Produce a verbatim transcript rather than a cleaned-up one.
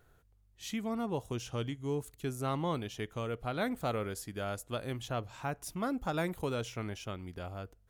شیوانا با خوشحالی گفت که زمان شکار پلنگ فرا رسیده است و امشب حتما پلنگ خودش را نشان می دهد.